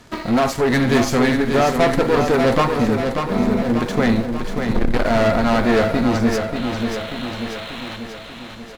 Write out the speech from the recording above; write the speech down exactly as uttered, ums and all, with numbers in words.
And that's what you're going to do. So we, if I put a little bit of a bucket in, in between, between, you get uh, an idea. I keep using this.